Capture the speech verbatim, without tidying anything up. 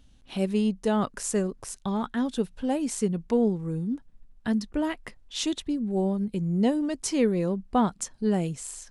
Heavy dark silks are out of place in a ballroom, and black should be worn in no material but lace.